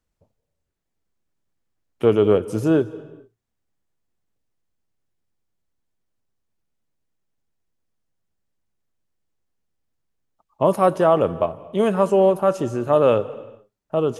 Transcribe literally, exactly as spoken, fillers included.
对对对，只是好像他家人吧，因为他说他其实他的他的